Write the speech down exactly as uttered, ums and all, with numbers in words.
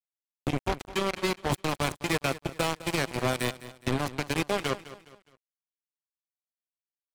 le informazioni possono partire da tutt'altri e arrivare nel nostro territorio.